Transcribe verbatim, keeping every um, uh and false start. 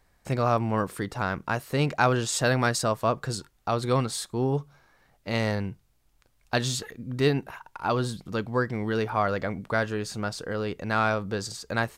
I think I'll have more free time. I think I was just setting myself up because I was going to school and I just didn't, I was like working really hard. Like I'm graduating a semester early and now I have a business. And I th-